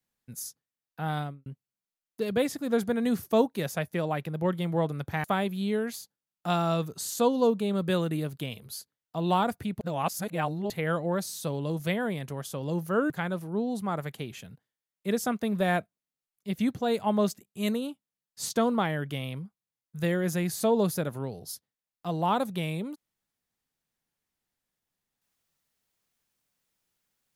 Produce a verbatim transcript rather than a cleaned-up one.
Um, basically, there's been a new focus, I feel like, in the board game world in the past five years of solo gameability of games. A lot of people lost like Solitaire or a solo variant or solo ver kind of rules modification. It is something that if you play almost any Stonemaier game, there is a solo set of rules. A lot of games